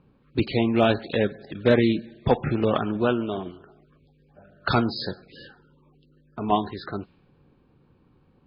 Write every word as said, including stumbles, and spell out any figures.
became like a very popular and well-known concept among his country.